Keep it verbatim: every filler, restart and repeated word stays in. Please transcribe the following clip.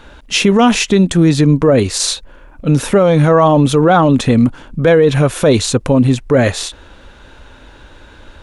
She rushed into his embrace, and throwing her arms around him, buried her face upon his breast.